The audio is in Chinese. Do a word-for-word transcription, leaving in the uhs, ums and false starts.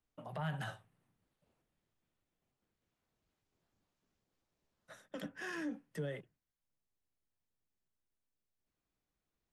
怎么办呢？对，